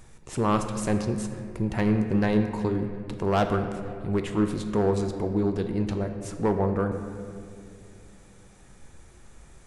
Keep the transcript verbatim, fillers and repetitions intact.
This last sentence contained the name clue to the labyrinth in which Rufus Dawes' bewildered intellects were wandering.